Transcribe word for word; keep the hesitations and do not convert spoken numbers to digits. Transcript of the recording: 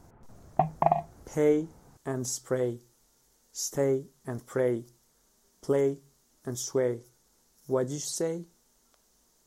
Pay and spray, stay and pray, play and sway. What do you say?